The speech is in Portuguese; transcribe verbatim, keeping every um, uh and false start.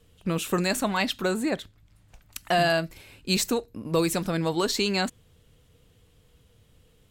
que nos forneçam mais prazer. Uh, isto, dou exemplo também numa bolachinha.